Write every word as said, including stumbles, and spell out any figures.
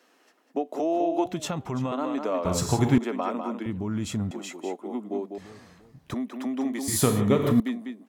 뭐 그것도 참 볼만합니다. 그래서 거기도 이제 많은 분들이 몰리시는 곳이고 그리고 뭐 둥둥둥 비썸인가 둥빈